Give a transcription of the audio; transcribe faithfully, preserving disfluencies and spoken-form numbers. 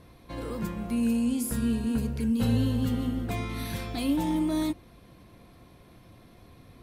ربي زدني علما